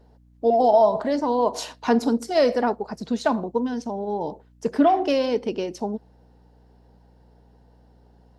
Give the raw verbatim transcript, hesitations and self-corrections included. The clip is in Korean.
어어어. 그래서 반 전체 애들하고 같이 도시락 먹으면서 이제 그런 게 되게 정